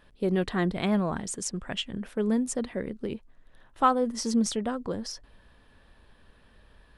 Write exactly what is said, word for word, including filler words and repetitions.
He had no time to analyze this impression, for Lynn said hurriedly, "Father, this is Mister Douglas."